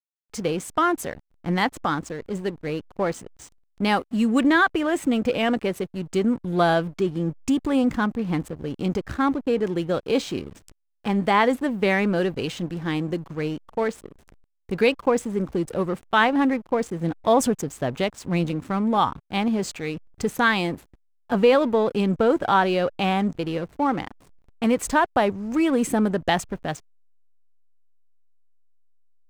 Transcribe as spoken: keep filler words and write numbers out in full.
today's sponsor, and that sponsor is The Great Courses. Now, you would not be listening to Amicus if you didn't love digging deeply and comprehensively into complicated legal issues, and that is the very motivation behind The Great Courses. The Great Courses includes over five hundred courses in all sorts of subjects, ranging from law and history to science, available in both audio and video formats. And it's taught by really some of the best professors